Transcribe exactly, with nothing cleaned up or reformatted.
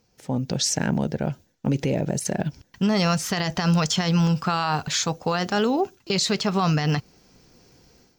fontos számodra, amit élvezel? Nagyon szeretem, hogyha egy munka sokoldalú, és hogyha van benne